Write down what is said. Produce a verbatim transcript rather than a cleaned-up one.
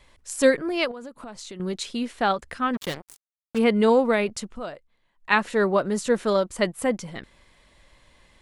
Certainly it was a question which he felt conscious he had no right to put, after what Mister Phillips had said to him.